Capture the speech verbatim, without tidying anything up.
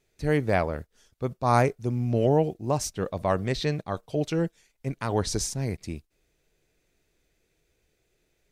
valor, but by the moral luster of our mission, our culture, and our society.